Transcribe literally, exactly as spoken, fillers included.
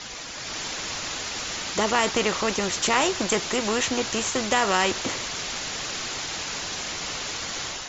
Давай переходим в чай, где ты будешь мне писать давай.